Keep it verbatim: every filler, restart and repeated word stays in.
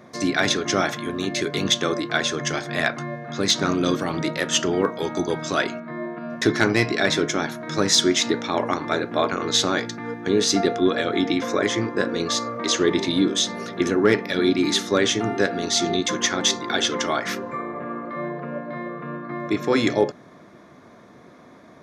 The iShowDrive, you need to install the iShowDrive app. Please download from the App Store or Google Play. To connect the iShowDrive, please switch the power on by the button on the side. When you see the blue L E D flashing, that means it's ready to use. If the red L E D is flashing, that means you need to charge the iShowDrive. Before you open